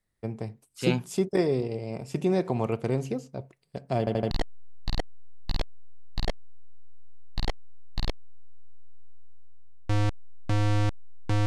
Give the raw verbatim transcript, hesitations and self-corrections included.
Gente. Sí, Sí, sí te, sí tiene como referencias a, a- a-